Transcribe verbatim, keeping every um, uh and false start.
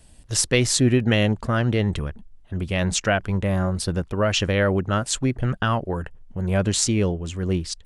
The space-suited man climbed into it and began strapping down so that the rush of air would not sweep him outward when the other SEAL was released.